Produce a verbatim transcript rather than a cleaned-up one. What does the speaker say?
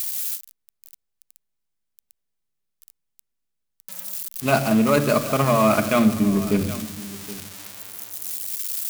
لا، انا دلوقتي اكترها اكاونتنج وكده.